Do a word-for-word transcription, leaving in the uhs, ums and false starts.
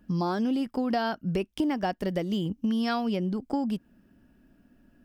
ಮಾನುಲಿ ಕೂಡ ಬೆಕ್ಕಿನ ಗಾತ್ರದಲ್ಲಿ ಮಿಯಾಂವ್ ಎಂದು ಕೂಗಿತು.